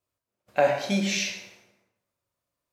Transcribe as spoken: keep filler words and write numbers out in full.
a hish.